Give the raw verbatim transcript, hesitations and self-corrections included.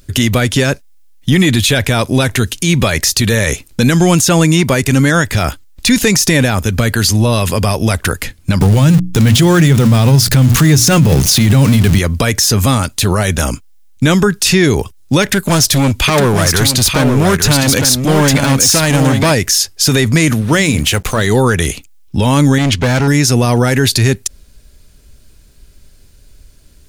E-bike yet? You need to check out Lectric E-Bikes today, the number one selling e-bike in America. Two things stand out that bikers love about Lectric. Number one, the majority of their models come pre-assembled, so you don't need to be a bike savant to ride them. Number two, Lectric wants to empower riders to spend more time exploring outside on their bikes, so they've made range a priority. Long-range batteries allow riders to hit